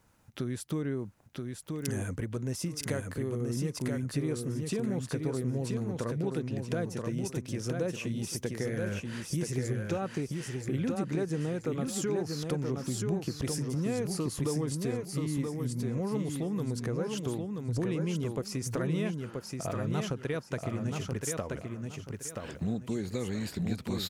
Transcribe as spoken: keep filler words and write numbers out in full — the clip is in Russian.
ту историю, ту историю преподносить как преподносить некую как интересную некую тему, с которой можно тему, вот работать, летать. Это есть такие задачи, есть такая, есть результаты. И люди, глядя на это, на все в том же Фейсбуке, присоединяются с удовольствием. И можем условно мы сказать, что более-менее по всей стране наш отряд так или иначе представлен. Ну, то есть даже если где-то